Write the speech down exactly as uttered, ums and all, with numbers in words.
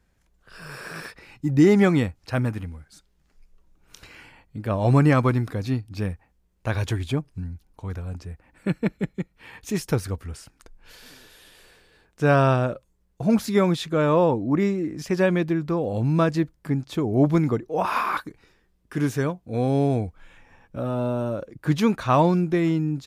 이 네 명의 자매들이 모였어. 그러니까 어머니 아버님까지 이제 다 가족이죠. 음, 거기다가 이제 시스터스가 불렀습니다. 자, 홍수경 씨가요, 우리 세 자매들도 엄마 집 근처 오 분 거리. 와, 그러세요? 오, 어, 그중 가운데인